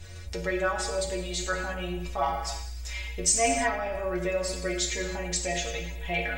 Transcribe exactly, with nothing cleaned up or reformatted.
The breed also has been used for hunting fox. Its name, however, reveals the breed's true hunting specialty, hare.